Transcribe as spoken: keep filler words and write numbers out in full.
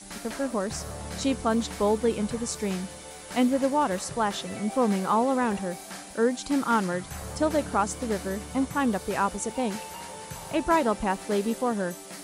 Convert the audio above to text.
of her horse, she plunged boldly into the stream, and with the water splashing and foaming all around her, urged him onward, till they crossed the river and climbed up the opposite bank. A bridle path lay before her,